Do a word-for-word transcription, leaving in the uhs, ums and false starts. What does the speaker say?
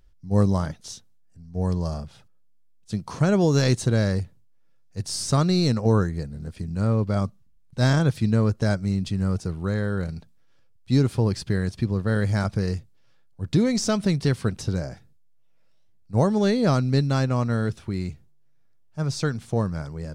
more lights, and more love. It's an incredible day today. It's sunny in Oregon, and if you know about that, if you know what that means, you know it's a rare and beautiful experience. People are very happy. We're doing something different today. Normally on Midnight on Earth, we have a certain format. We have